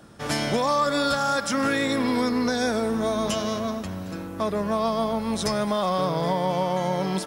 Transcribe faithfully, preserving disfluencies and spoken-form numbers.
What will I dream when there are other arms where my arms